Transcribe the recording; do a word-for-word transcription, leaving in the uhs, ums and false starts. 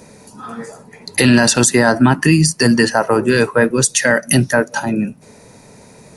Es la sociedad matriz del desarrollo de juegos Chair Entertainment.